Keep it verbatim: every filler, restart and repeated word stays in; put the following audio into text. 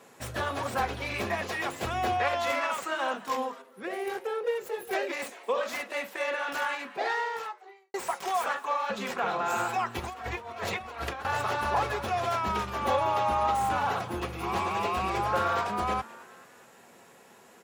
Estamos aqui, é dia santo, é dia santo. Venha também ser feliz, hoje tem feira na Imperatriz. Sacode, sacode pra lá, sacode pra cá, sacode pra lá. Moça bonita.